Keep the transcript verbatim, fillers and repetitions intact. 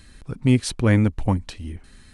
Let me explain the point to you.